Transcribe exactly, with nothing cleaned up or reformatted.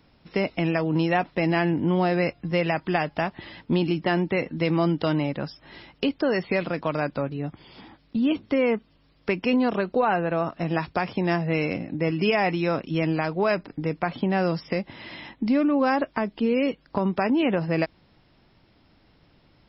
en la Unidad Penal nueve de La Plata, militante de Montoneros. Esto decía el recordatorio. Y este pequeño recuadro en las páginas de, del diario y en la web de Página doce dio lugar a que compañeros de la